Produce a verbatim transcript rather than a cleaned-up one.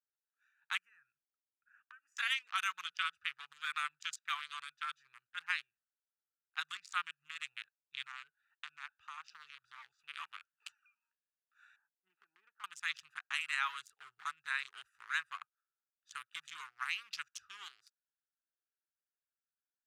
Again, I'm saying I don't want to judge people, but then I'm just going on and judging them. But hey, at least I'm admitting it, you know, and that partially absolves me of it. You can lead a conversation for eight hours or one day or forever, so it gives you a range of tools